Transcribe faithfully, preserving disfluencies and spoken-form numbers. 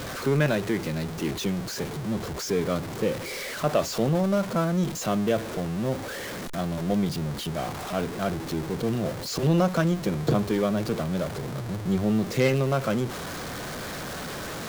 含めないといけないっていうチューン線の特性があって、あとはその中にさんびゃっぽんのあのもみじの木があるあるっていうことも、その中にっていうのもちゃんと言わないとダメだと思うね。日本の庭園の中に